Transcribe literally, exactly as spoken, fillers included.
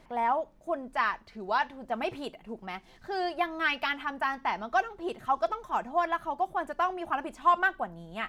แล้วคุณจะถือว่าคุณจะไม่ผิดถูกไหมคือยังไงการทำจานแตกมันก็ต้องผิดเขาก็ต้องขอโทษแล้วเขาก็ควรจะต้องมีความรับผิดชอบมากกว่านี้